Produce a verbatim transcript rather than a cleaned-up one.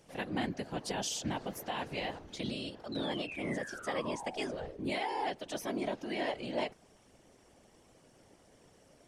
fragmenty chociaż na podstawie. Czyli oglądanie ekranizacji wcale nie jest takie złe. Nie, to czasami ratuje ile